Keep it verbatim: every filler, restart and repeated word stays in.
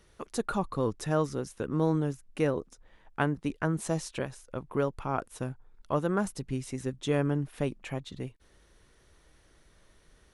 Doctor Cockle tells us that Mullner's Guilt and The Ancestress of Grillparzer are the masterpieces of German fate tragedy.